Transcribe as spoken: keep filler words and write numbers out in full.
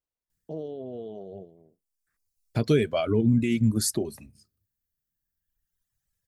おー。例えば、ロンリングストーンズ。